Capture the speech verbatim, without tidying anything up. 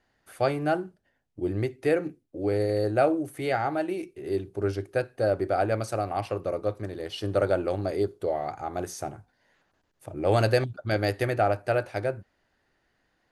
فاينل والميد ترم، ولو في عملي البروجكتات بيبقى عليها مثلا عشر درجات من ال عشرين درجة اللي هم ايه بتوع اعمال السنة. فاللي هو انا دايما ببقى معتمد على الثلاث حاجات.